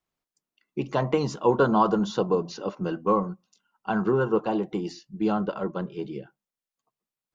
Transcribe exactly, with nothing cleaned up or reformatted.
It contains outer northern suburbs of Melbourne and rural localities beyond the urban area.